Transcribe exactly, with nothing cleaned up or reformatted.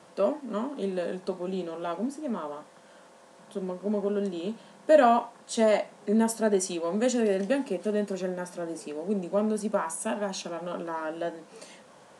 no? Il, il topolino là, come si chiamava? Insomma, come quello lì, però c'è il nastro adesivo, invece del bianchetto dentro c'è il nastro adesivo, quindi quando si passa lascia la, la, la,